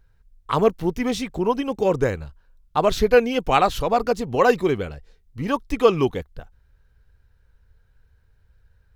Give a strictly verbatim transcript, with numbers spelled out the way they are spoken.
আমার প্রতিবেশী কোনোদিনও কর দেয় না, আবার সেটা নিয়ে পাড়ার সবার কাছে বড়াই করে বেড়ায়। বিরক্তিকর লোক একটা!